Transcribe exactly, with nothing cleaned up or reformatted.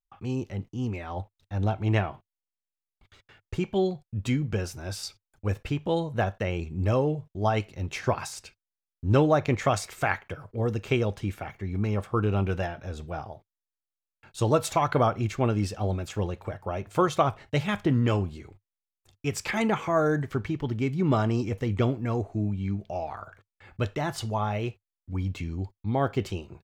me an email and let me know. People do business with people that they know, like, and trust. Know, like, and trust factor, or the K L T factor. You may have heard it under that as well. So let's talk about each one of these elements really quick, right? First off, they have to know you. It's kind of hard for people to give you money if they don't know who you are. But that's why we do marketing.